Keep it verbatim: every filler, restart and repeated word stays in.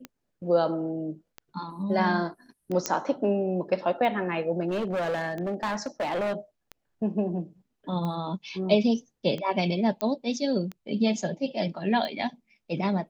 vừa oh. là một sở thích, một cái thói quen hàng ngày của mình ấy, vừa là nâng cao sức khỏe luôn. Ờ, ừ. Ê, thế kể ra cái đấy là tốt đấy chứ, tự nhiên sở thích là có lợi đó. Kể ra mà